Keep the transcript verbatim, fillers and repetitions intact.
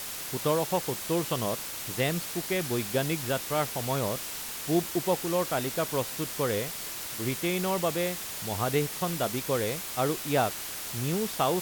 সোতৰশ সত্তৰ চনত জেমছ কুকে বৈজ্ঞানিক যাত্ৰাৰ সময়ত পূব উপকূলৰ তালিকা প্ৰস্তুত কৰে, ব্ৰিটেইনৰ বাবে মহাদেশখন দাবী কৰে আৰু ইয়াক নিউ চাউথ